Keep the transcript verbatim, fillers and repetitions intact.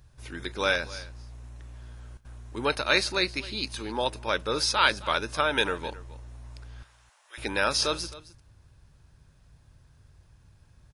through the glass. We want to isolate the heat, so we multiply both sides by the time interval. We can now substitute